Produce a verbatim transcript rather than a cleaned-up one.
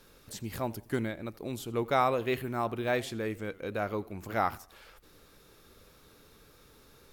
dat migranten kunnen en dat onze lokale, regionaal bedrijfsleven uh, daar ook om vraagt.